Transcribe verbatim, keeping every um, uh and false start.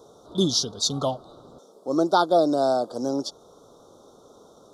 历史的新高。我们大概呢，可能